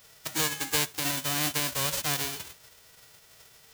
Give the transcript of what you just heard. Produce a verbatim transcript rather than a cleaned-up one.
लोग भी देते हैं, दुआएं दें बहुत सारी।